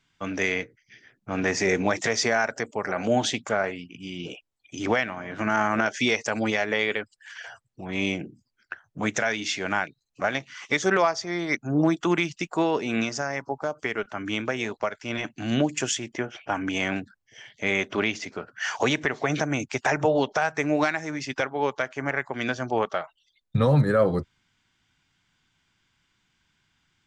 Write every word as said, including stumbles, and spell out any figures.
donde, donde se muestra ese arte por la música y, y, y bueno, es una, una fiesta muy alegre, muy, muy tradicional, ¿vale? Eso lo hace muy turístico en esa época, pero también Valledupar tiene muchos sitios también eh, turísticos. Oye, pero cuéntame, ¿qué tal Bogotá? Tengo ganas de visitar Bogotá. ¿Qué me recomiendas en Bogotá? No, mira, Bogotá